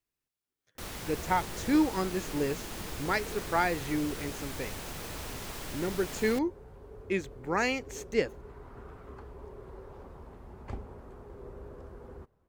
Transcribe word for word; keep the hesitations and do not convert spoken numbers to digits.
The top two on this list might surprise you in some things. Number two is Bryant Stith.